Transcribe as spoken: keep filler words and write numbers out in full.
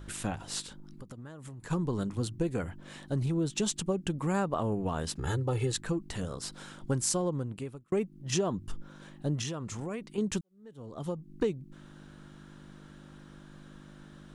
fast. But the man from Cumberland was bigger, and he was just about to grab our wise man by his coattails when Solomon gave a great jump and jumped right into the middle of a big